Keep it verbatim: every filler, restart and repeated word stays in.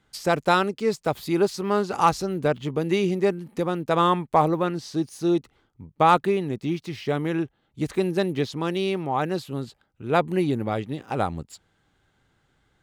سرتان کِس تفصیلس منٛز آسن درجہٕ بندی ہٕنٛدٮ۪ن تمن تمام پہلوٗوَن سۭتۍ سۭتۍ باقٕے نتائج تہِ شٲمِل، یِتھ کٔنۍ زن جسمٲنی معاینس منٛز لبنہٕ یِنہٕ واجیٚنہِ علامژٕ۔